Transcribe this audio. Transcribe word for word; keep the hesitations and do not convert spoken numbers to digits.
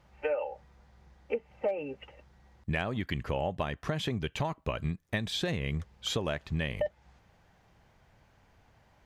Still. Is saved. Now you can call by pressing the talk button and saying select name.